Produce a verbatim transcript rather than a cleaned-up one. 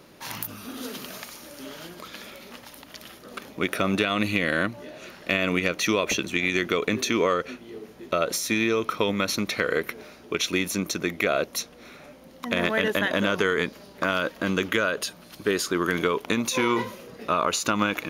We come down here, and we have two options. We can either go into our uh, celiacomesenteric, which leads into the gut, and, and, and, and another, uh, and the gut. Basically, we're going to go into uh, our stomach